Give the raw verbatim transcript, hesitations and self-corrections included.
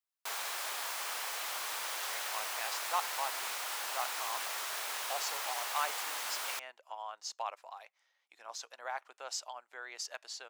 podcast dot podbean dot com, also on iTunes and on Spotify. You can also interact with us on various episode